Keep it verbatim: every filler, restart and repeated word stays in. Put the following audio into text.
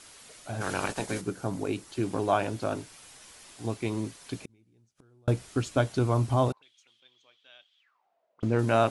I don't know, I think we've become way too reliant on looking to Canadians for like perspective on politics and things like that. And they're not